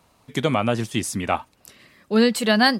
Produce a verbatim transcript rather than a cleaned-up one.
기도 많아질 수 있습니다. 오늘 출연한